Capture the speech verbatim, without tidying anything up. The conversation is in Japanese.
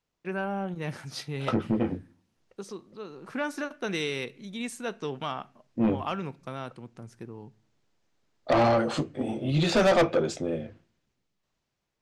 るなーみたいな感じで、そう、そうフランスだったんで、イギリスだと、まあ、うん。もうあるのかなと思ったんですけど、ああ、ふイギリスはなかったですね。